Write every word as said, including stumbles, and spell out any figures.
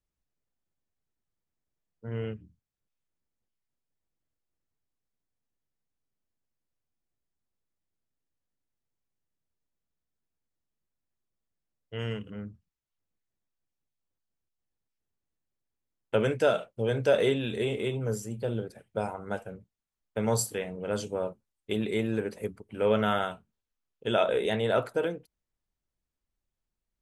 مم. مم. طب انت طب انت ايه ال... ايه ايه المزيكا اللي بتحبها عامة في مصر يعني بلاش بقى. ايه ال- ايه اللي بتحبه اللي هو انا ال- يعني الاكتر انت.